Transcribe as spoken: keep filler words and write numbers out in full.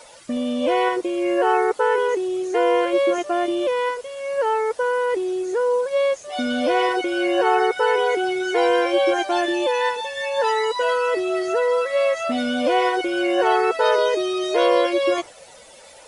Me and you are buddies, and my buddy and you are buddies. Oh yes, me and you are buddies, and my buddy and you are buddies. Oh yes, me and you are buddies, and my